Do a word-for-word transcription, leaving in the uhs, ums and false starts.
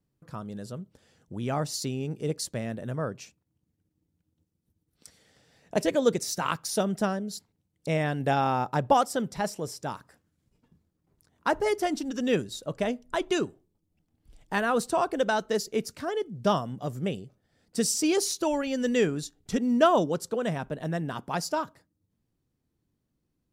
communism, we are seeing it expand and emerge. I take a look at stocks sometimes, and uh, I bought some Tesla stock. I pay attention to the news, okay? I do. And I was talking about this. It's kind of dumb of me to see a story in the news, to know what's going to happen, and then not buy stock.